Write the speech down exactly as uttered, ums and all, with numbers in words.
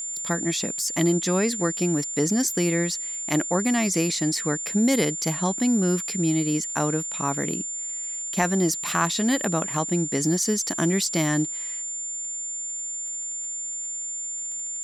partnerships and enjoys working with business leaders and organizations who are committed to helping move communities out of poverty. Kevin is passionate about helping businesses to understand